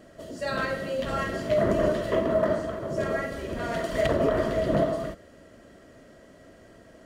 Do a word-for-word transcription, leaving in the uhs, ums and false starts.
Side behind, stepping on the cross. Side behind, stepping on the cross.